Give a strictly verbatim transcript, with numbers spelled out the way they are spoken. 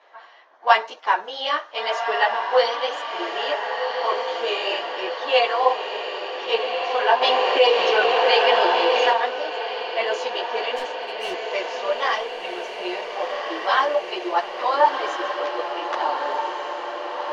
Cuántica mía, en la escuela no puedes escribir porque eh, quiero que solamente yo entregue los mensajes, pero si me quieren escribir personal, me lo escriben por privado, que yo a todas les estoy contestando.